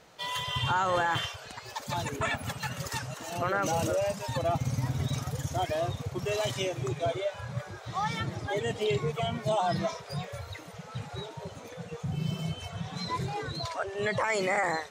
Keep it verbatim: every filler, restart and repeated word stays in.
आ हुआ ਉਹਨਾਂ ਪੂਰਾ ਸਾਡਾ ਖੁੱਡੇ ਦਾ ਸ਼ੇਰ ਵੀ ਗਾੜਿਆ ਇਹਦੇ ਠੀਕ ਵੀ ਕੰਮ ਸਾਰਦਾ ਨਠਾਈ ਨਾ